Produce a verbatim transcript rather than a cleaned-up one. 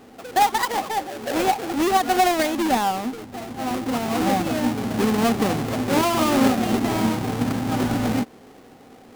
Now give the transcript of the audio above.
we, we have a little radio. Okay. You're welcome.